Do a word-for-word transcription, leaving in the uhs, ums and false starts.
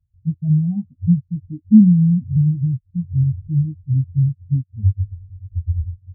À sa mort, il s'était inhumé dans le bassin à la Syrie sous les Phéniciens.